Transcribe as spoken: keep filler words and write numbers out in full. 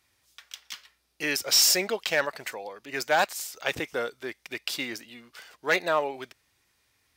is a single camera controller, because that's, I think, the, the, the key is that you, right now with